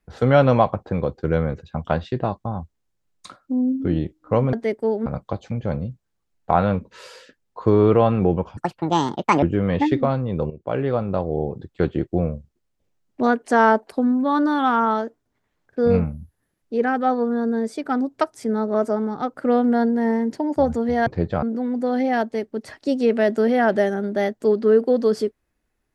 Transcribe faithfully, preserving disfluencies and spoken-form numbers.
수면 음악 같은 거 들으면서 잠깐 쉬다가 또 음. 이, 그러면 되고 않을까, 충전이? 나는 그런 몸을 갖고 싶은 게 일단 요즘에 요즘 시간이 너무 빨리 간다고 느껴지고, 맞아. 돈 버느라 그 음, 일하다 보면은 시간 후딱 지나가잖아. 아, 그러면은 청소도 해야, 맞아. 되지 않, 운동도 해야 되고, 자기 개발도 해야 되는데, 또 놀고도 싶고,